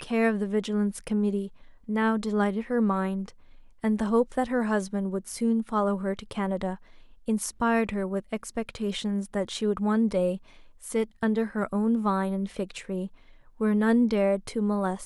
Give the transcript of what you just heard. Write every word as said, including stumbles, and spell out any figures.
care of the Vigilance Committee now delighted her mind, and the hope that her husband would soon follow her to Canada inspired her with expectations that she would one day sit under her own vine and fig tree, where none dared to molest